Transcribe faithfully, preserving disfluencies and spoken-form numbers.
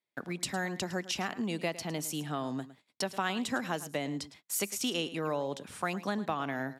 returned to her Chattanooga, Tennessee home to find her husband, sixty-eight-year-old Franklin Bonner,